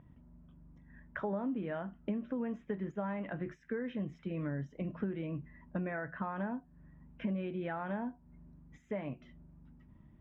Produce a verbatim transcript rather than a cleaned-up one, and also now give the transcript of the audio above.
Columbia influenced the design of excursion steamers, including Americana, Canadiana, Saint.